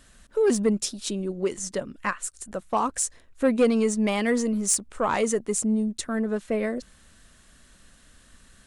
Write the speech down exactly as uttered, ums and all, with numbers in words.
"Who has been teaching you wisdom?" asked the Fox, forgetting his manners in his surprise at this new turn of affairs.